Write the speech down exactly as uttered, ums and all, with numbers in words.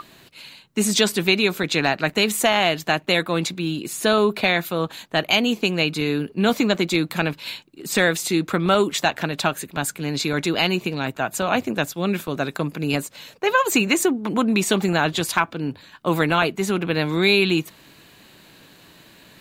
This is just a video for Gillette. Like, they've said that they're going to be so careful that anything they do, nothing that they do kind of serves to promote that kind of toxic masculinity or do anything like that. So I think that's wonderful that a company has, they've obviously, this wouldn't be something that would just happen overnight. This would have been a really